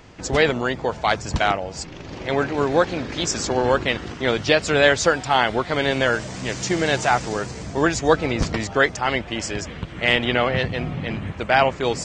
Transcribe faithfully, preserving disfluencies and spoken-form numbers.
It's the way the Marine Corps fights its battles. And we're, we're working pieces, so we're working, you know, the jets are there at a certain time. We're coming in there, you know, two minutes afterwards. We're just working these, these great timing pieces. And, you know, and, and, and the battlefield